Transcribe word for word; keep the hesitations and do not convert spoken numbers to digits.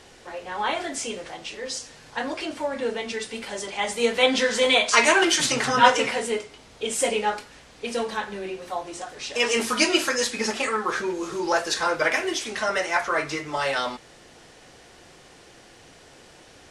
right now. I haven't seen Avengers. I'm looking forward to Avengers because it has the Avengers in it. I got an interesting comment. Not because it is setting up its own continuity with all these other shows. And, and forgive me for this because I can't remember who who left this comment, but I got an interesting comment after I did my um